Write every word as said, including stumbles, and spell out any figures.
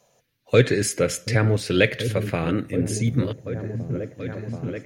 Heute ist das Thermoselect-Verfahren in sieben